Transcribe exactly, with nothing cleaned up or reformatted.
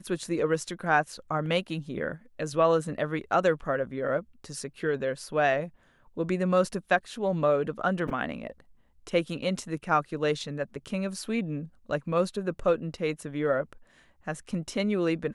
which the aristocrats are making here, as well as in every other part of Europe, to secure their sway, will be the most effectual mode of undermining it, taking into the calculation that the King of Sweden, like most of the potentates of Europe, has continually been